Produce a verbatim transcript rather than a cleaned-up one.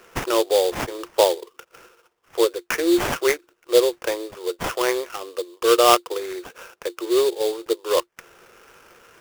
snowball soon followed, for the two sweet little things would swing on the burdock leaves that grew over the brook.